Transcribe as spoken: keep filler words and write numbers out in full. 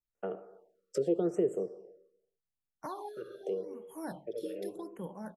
あ、図書館戦争っああ、て、はい。聞いたことある。